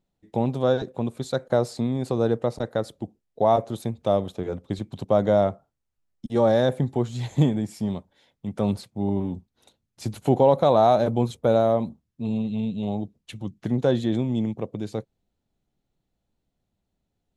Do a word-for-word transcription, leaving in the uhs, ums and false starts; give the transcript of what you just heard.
Quando vai, quando eu fui sacar assim, só daria pra sacar, tipo, quatro centavos, tá ligado? Porque, tipo, tu pagar I O F, imposto de renda em cima. Então, tipo, se tu for colocar lá, é bom tu esperar um, um, um longo, tipo, trinta dias no mínimo pra poder sacar.